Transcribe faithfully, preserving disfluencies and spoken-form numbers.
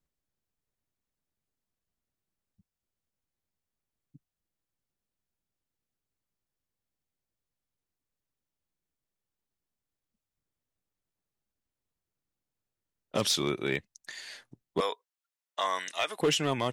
Absolutely. Well, um, I have a question about